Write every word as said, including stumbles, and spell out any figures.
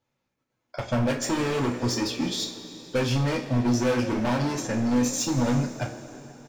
Afin d'accélérer le processus, Paginet envisage de marier sa nièce Simone à